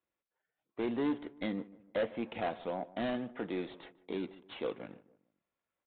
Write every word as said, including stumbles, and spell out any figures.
They lived in Esse Castle and produced eight children.